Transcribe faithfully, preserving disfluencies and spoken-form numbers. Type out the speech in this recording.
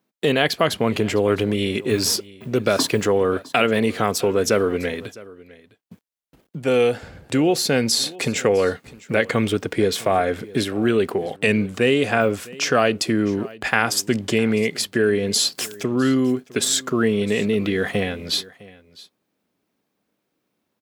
An Xbox One controller to me is the best controller out of any console that's ever been made. The DualSense controller that comes with the P S five is really cool, and they have tried to pass the gaming experience through the screen and into your hands.